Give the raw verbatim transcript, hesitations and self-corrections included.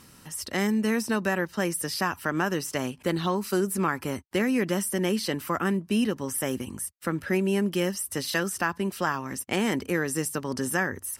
And there's no better place to shop for Mother's Day than Whole Foods Market. They're your destination for unbeatable savings, from premium gifts to show-stopping flowers and irresistible desserts.